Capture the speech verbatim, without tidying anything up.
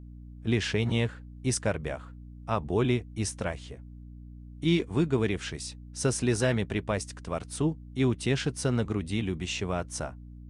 лишениях и скорбях, о боли и страхе. И, выговорившись, со слезами припасть к Творцу и утешиться на груди любящего Отца.